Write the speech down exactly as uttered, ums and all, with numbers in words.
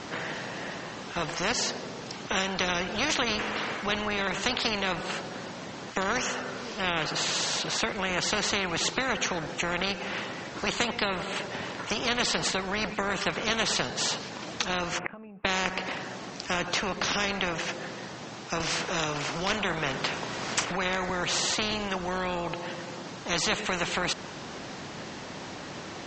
of this. And uh, usually when we are thinking of birth, uh, certainly associated with spiritual journey, we think of the innocence, the rebirth of innocence, of coming back uh, to a kind of, of, of wonderment where we're seeing the world as if for the first time.